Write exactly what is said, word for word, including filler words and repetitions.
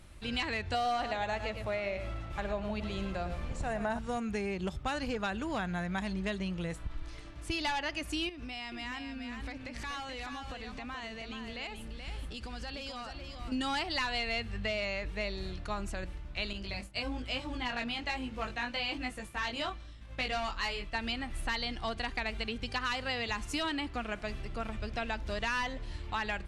Líneas de todos, la verdad que fue algo muy lindo. Es además donde los padres evalúan además el nivel de inglés. Sí, la verdad que sí, me, me, han, me han festejado, digamos, por el tema de, del inglés. Y como ya le digo, no es la vedette de, del concert el inglés. Es, un, es una herramienta, es importante, es necesario, pero hay, también salen otras características. Hay revelaciones con, respect, con respecto a lo actoral o a lo